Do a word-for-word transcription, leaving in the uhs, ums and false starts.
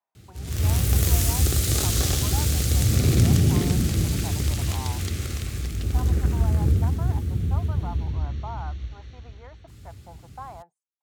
When you join the plan, some people are missing and balance for the benefit of all. Tell the triple A S number at the silver level or above to receive a year's subscription to Science